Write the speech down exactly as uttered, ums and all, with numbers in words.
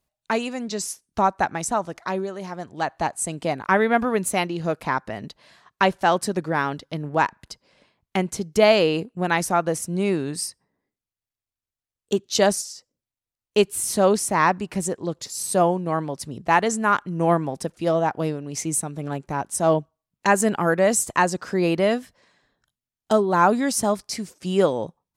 I even just thought that myself, like, I really haven't let that sink in. I remember when Sandy Hook happened, I fell to the ground and wept. And today, when I saw this news, it just, it's so sad because it looked so normal to me. That is not normal to feel that way when we see something like that. So as an artist, as a creative, allow yourself to feel